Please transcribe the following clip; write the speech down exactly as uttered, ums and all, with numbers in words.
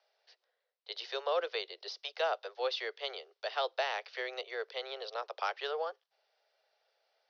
Did you feel motivated to speak up and voice your opinion, but held back fearing that your opinion is not the popular one?